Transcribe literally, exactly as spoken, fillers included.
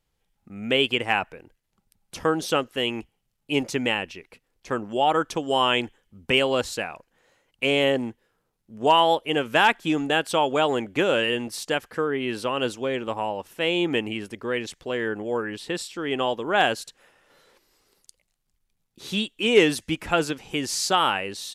Make it happen. Turn something into magic. Turn water to wine. Bail us out. And while in a vacuum, that's all well and good, and Steph Curry is on his way to the Hall of Fame, and he's the greatest player in Warriors history and all the rest, he is, because of his size,